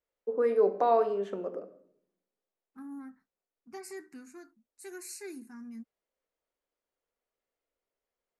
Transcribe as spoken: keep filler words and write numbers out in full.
不会有报应什么的。嗯，但是比如说这个是一方面。